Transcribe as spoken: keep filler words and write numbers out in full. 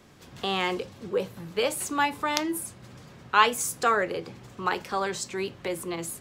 And with this, my friends, I started my Color Street business